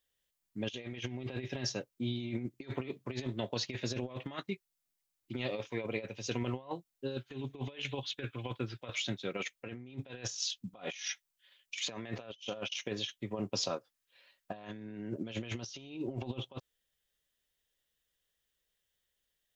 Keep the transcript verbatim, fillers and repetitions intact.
mas é mesmo muita diferença. E eu, por, por exemplo, não conseguia fazer o automático, tinha, fui obrigado a fazer o manual, uh, pelo que eu vejo vou receber por volta de quatrocentos euros. Para mim parece baixo, especialmente às, às despesas que tive o ano passado. Um, mas mesmo assim, um valor de